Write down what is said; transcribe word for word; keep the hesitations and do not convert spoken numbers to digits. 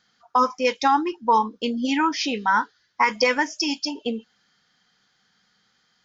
of the atomic bomb in Hiroshima had devastating implications.